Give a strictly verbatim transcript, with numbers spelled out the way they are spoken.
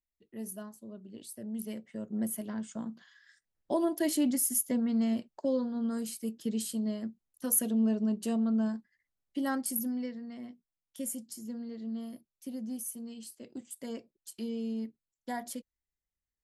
rezidans olabilir. İşte müze yapıyorum mesela şu an. Onun taşıyıcı sistemini, kolonunu, işte kirişini, tasarımlarını, camını, plan çizimlerini, kesit çizimlerini, üç D'sini, işte üç D e, gerçek